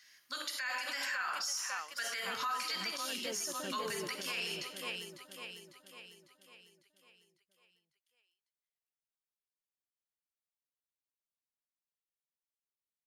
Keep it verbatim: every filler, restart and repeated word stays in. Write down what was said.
looked back at the house, but then pocketed the keys, opened the gate.